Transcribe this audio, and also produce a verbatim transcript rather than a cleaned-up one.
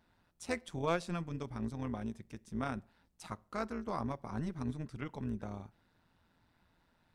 책 좋아하시는 분도 방송을 많이 듣겠지만 작가들도 아마 많이 방송 들을 겁니다.